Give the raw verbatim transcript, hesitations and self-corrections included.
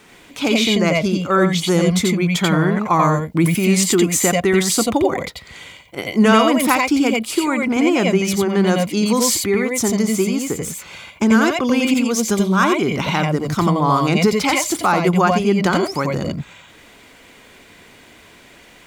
that he urged them to return or refused to accept their support. No, in fact, he had cured many of these women of evil spirits and diseases. And I believe he was delighted to have them come along and to testify to what he had done for them.